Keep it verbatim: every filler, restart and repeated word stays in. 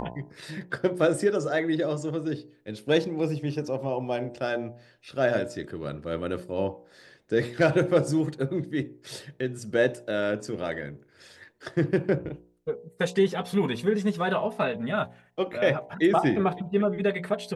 Passiert das eigentlich auch so für sich? Entsprechend muss ich mich jetzt auch mal um meinen kleinen Schreihals hier kümmern, weil meine Frau, der gerade versucht, irgendwie ins Bett äh, zu rangeln. Verstehe ich absolut. Ich will dich nicht weiter aufhalten, ja. Okay, äh, hat Spaß easy. gemacht, mit dir mal wieder gequatscht zu